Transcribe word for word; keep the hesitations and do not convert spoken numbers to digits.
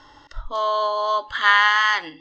โพธิ์พาน